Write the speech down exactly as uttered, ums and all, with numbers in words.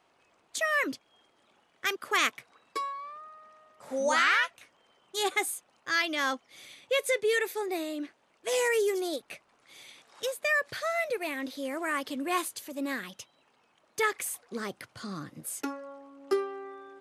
Charmed. I'm Quack. Quack? Yes, I know. It's a beautiful name. Very unique. Is there a pond around here where I can rest for the night? Ducks like ponds.